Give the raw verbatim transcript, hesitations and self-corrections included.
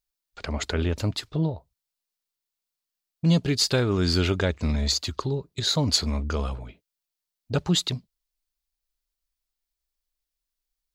потому что летом тепло. Мне представилось зажигательное стекло и солнце над головой. Допустим.